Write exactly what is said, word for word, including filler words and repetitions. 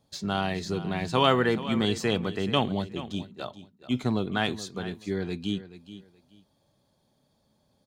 nice, look nice. However, they you may say it, but they don't want the geek though. You can look nice, but if you're the geek,